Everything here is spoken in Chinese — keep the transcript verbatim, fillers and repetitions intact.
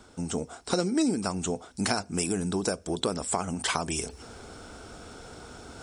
当中，他的命运当中，你看每个人都在不断的发生差别。